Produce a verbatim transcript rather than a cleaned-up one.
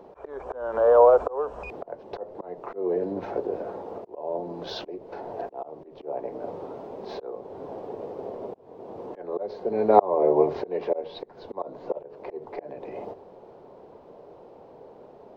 Houston, A O S, over. I've tucked my crew in for the long sleep, and I'll be joining them soon. In less than an hour, we'll finish our sixth month out of Cape Kennedy.